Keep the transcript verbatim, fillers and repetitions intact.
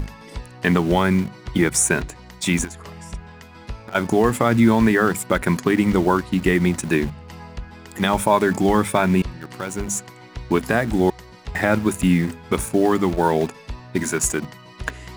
and the one you have sent, Jesus Christ. I've glorified you on the earth by completing the work you gave me to do. Now, Father, glorify me in your presence with that glory I had with you before the world existed.